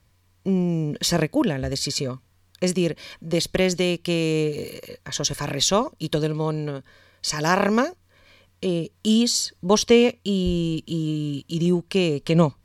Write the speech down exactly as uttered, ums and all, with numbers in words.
se recula la decisió. És dir, després de que això se fa ressò i tot el món s'alarma, eh, is vostè i, i, i diu que, que no,